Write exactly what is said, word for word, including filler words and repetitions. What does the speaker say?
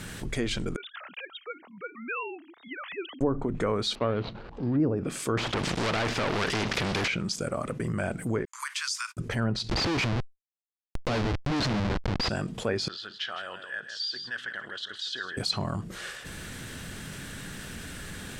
application to this context, but, but Mill, you know, his work would go as far as really the first of what I felt were eight conditions that ought to be met, which is that the parent's decision by refusing their consent places a child at significant risk of serious harm.